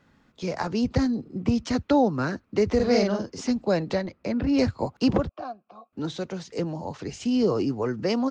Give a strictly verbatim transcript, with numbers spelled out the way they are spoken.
que habitan dicha toma de terreno se encuentran en riesgo. Y por tanto, nosotros hemos ofrecido y volvemos